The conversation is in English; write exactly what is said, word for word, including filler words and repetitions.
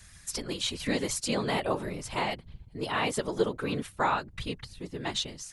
Instantly she threw the steel net over his head, and the eyes of a little green frog peeped through the meshes.